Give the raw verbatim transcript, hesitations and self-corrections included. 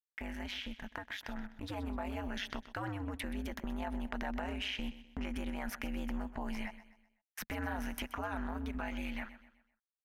защита, так что я не боялась, что кто-нибудь увидит меня в неподобающей для деревенской ведьмы позе. Спина затекла, ноги болели.